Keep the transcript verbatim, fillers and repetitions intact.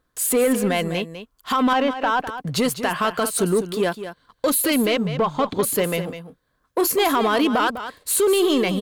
Salesman ने हमारे साथ जिस तरह का सुलूक किया उससे मैं बहुत गुस्से में हूँ। उसने हमारी बात सुनी ही नहीं